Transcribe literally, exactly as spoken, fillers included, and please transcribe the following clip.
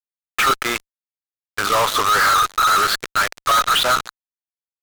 Turkey is also very high risk at ninety-five percent.